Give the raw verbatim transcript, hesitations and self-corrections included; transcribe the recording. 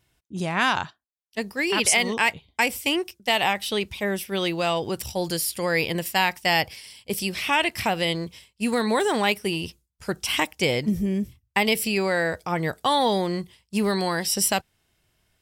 Yeah. Agreed. Absolutely. And I, I think that actually pairs really well with Huldah's story and the fact that if you had a coven, you were more than likely protected. Mm-hmm. And if you were on your own, you were more susceptible